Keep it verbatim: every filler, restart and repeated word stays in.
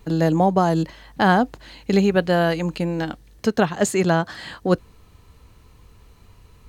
الموبايل اب اللي هي بدها يمكن تطرح اسئله وت